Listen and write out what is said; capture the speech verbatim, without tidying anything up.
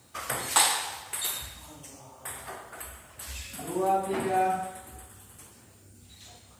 dua tiga